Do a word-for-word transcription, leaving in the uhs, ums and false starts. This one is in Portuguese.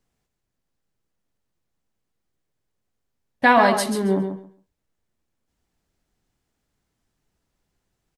Tá ótimo.